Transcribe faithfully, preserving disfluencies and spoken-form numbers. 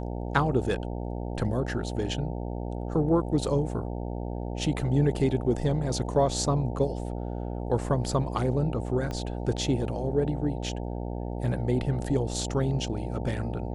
out of it. To Marcher's vision, her work was over. She communicated with him as across some gulf, or from some island of rest that she had already reached, and it made him feel strangely abandoned.